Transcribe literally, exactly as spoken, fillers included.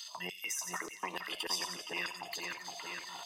Et c'est une application